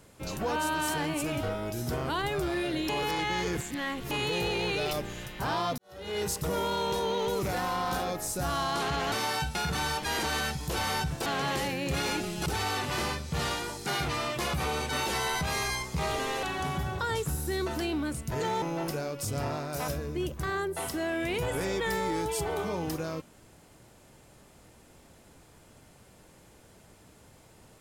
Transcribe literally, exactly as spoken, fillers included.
Now what's the sense in hurting my I'm really snacky. Out, it's cold outside. I simply must know. Cold outside. The answer is baby, no. Baby, it's cold outside.